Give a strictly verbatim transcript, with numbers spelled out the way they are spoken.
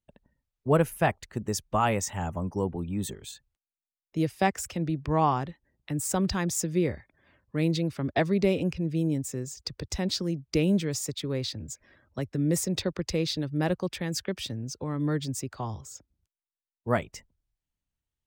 What effect could this bias have on global users? The effects can be broad and sometimes severe, ranging from everyday inconveniences to potentially dangerous situations like the misinterpretation of medical transcriptions or emergency calls. Right.